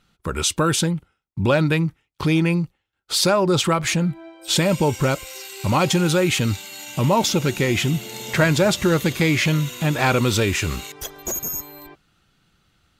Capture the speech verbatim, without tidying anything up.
for dispersing, blending, cleaning, cell disruption, sample prep, homogenization, emulsification, transesterification, and atomization.